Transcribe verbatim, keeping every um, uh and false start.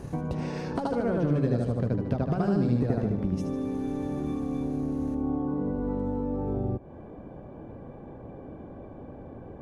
Altra ragione della sua caduta, banalmente la tempistica.